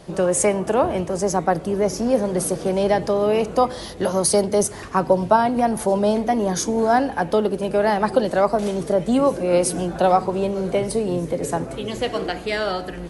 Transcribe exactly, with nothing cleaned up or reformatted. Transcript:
de centro, entonces a partir de allí es donde se genera todo esto, los docentes acompañan, fomentan y ayudan a todo lo que tiene que ver además con el trabajo administrativo, que es un trabajo bien intenso y interesante. ¿Y no se ha contagiado a otros